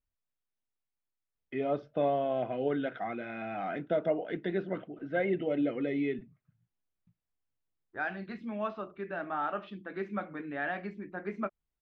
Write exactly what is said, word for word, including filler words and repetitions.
يا اسطى هقول لك على، انت طب انت جسمك زايد ولا قليل؟ يعني جسمي وسط كده، ما اعرفش انت جسمك بن يعني انا جسمي، انت جسمك